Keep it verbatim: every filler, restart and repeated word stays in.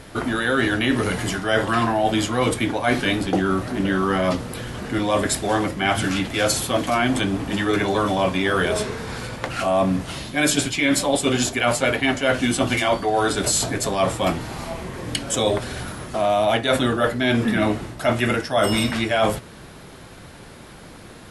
your area, your neighborhood, because you're driving around on all these roads, people hide things, and you're and you're uh, doing a lot of exploring with maps or G P S sometimes, and, and you really get to learn a lot of the areas. Um, and it's just a chance also to just get outside the ham shack, do something outdoors. It's it's a lot of fun. So uh, I definitely would recommend, you know, come give it a try. We we have